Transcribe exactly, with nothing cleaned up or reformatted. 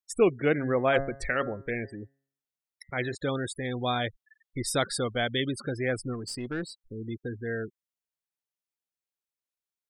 still good in real life, but terrible in fantasy. I just don't understand why he sucks so bad. Maybe it's because he has no receivers. Maybe because they're